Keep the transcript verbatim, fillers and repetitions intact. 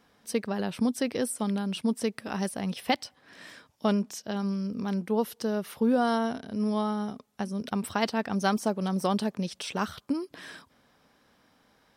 weil er schmutzig ist, sondern schmutzig heißt eigentlich fett. Und ähm, man durfte früher nur, also am Freitag, am Samstag und am Sonntag nicht schlachten.